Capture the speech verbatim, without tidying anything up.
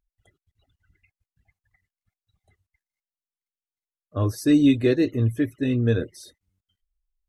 I'll see you get it in fifteen minutes.